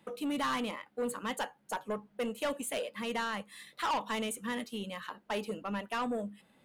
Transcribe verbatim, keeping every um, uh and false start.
รถที่ไม่ได้เนี่ยปูนสามารถจัดจัดรถเป็นเที่ยวพิเศษให้ได้ถ้าออกภายในสิบห้านาทีเนี่ยค่ะไปถึงประมาณเก้าโมง